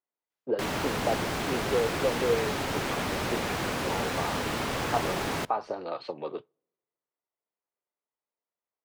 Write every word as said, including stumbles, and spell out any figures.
人性在面对面对不同的事情的时候吧，他们发生了什么的